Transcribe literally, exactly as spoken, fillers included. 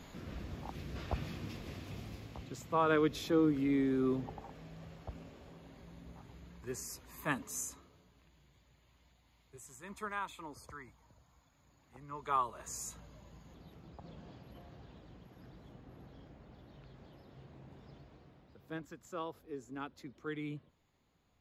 Just thought I would show you this fence. This is International Street in Nogales. The fence itself is not too pretty.